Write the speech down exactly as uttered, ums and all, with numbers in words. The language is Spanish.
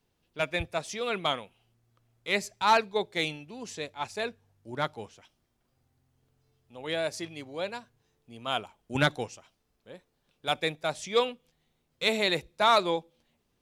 La tentación, hermano, es algo que induce a hacer una cosa. No voy a decir ni buena ni mala, una cosa. ¿Ves? La tentación es el estado